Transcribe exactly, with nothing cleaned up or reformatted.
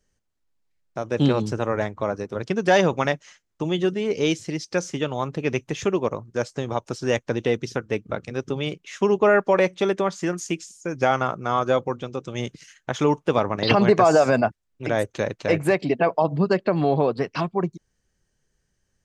তাদেরকে হুম হুম। হচ্ছে ধরো র্যাঙ্ক করা যেতে পারে। কিন্তু যাই হোক মানে তুমি যদি এই সিরিজটা সিজন ওয়ান থেকে দেখতে শুরু করো, জাস্ট তুমি ভাবতেছো যে একটা দুইটা এপিসোড দেখবা, কিন্তু তুমি শুরু করার পরে অ্যাকচুয়ালি তোমার সিজন সিক্স যা না না যাওয়া পর্যন্ত তুমি আসলে উঠতে পারবে না, এরকম শান্তি একটা। পাওয়া যাবে না। Right right right. এক্স্যাক্টলি, এটা অদ্ভুত একটা মোহ যে তারপরে কি।